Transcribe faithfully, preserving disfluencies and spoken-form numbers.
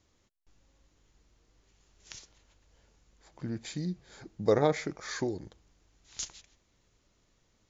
включи барашек шон